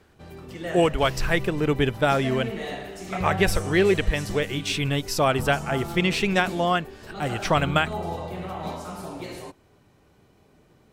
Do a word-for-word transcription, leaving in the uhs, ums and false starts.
Or do I take a little bit of value? And I guess it really depends where each unique site is at. Are you finishing that line? Are you trying to make...